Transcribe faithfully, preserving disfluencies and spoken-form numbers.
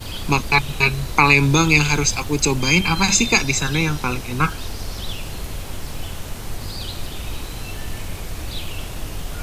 makanan Palembang yang harus aku cobain apa sih Kak di sana yang paling enak?